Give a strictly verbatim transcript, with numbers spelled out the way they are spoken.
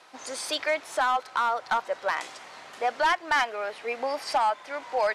the secret salt out of the plant. The black mangroves remove salt through pores